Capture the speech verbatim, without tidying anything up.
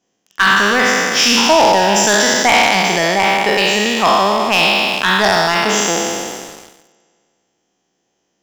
Afterwards, she hauled the researcher back into the lab to examine her own hand under a microscope.